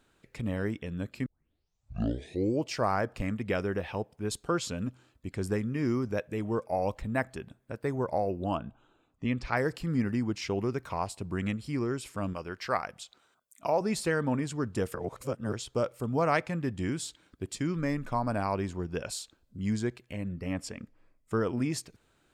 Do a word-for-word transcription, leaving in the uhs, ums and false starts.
canary in the community. The whole tribe came together to help this person because they knew that they were all connected, that they were all one. The entire community would shoulder the cost to bring in healers from other tribes. All these ceremonies were different, but from what I can deduce, the two main commonalities were this: music and dancing. For at least